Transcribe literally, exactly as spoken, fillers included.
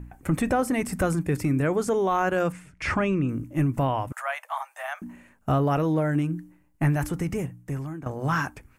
From two thousand eight to two thousand fifteen, there was a lot of training involved, right, on them, a lot of learning, and that's what they did. They learned a lot.